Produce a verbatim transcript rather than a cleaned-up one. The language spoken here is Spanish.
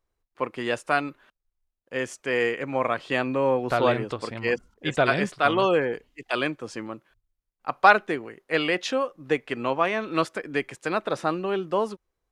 porque ya están este hemorragiando usuarios. Talento, porque sí, es, y está, talento, está lo de... Y talento, Simón. Aparte, güey, el hecho de que no vayan, no este, de que estén atrasando el dos,